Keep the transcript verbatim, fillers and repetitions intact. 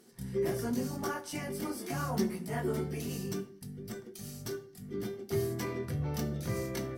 As I knew my chance was gone and could never be.